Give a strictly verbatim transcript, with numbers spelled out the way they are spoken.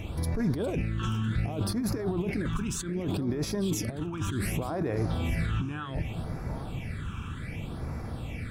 It's pretty good. Uh, Tuesday, we're looking at pretty similar conditions all the way through Friday. Now,